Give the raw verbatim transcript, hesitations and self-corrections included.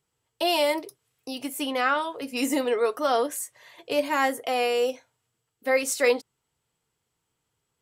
And you can see now, if you zoom in real close, it has a very strange